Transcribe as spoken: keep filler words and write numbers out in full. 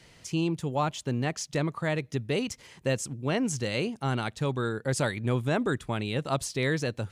team to watch the next Democratic debate. That's Wednesday on October, or sorry, November twentieth, upstairs at the